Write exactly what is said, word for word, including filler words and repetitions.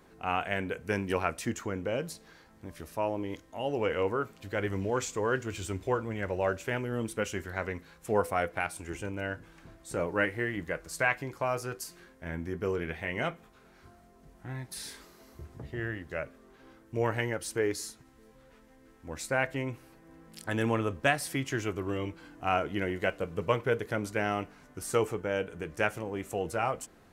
Uh, and then you'll have two twin beds. And if you'll follow me all the way over, you've got even more storage, which is important when you have a large family room, especially if you're having four or five passengers in there. So right here, you've got the stacking closets and the ability to hang up. Right here, you've got more hang up space, more stacking. And then one of the best features of the room, uh, you know, you've got the, the bunk bed that comes down, the sofa bed that definitely folds out.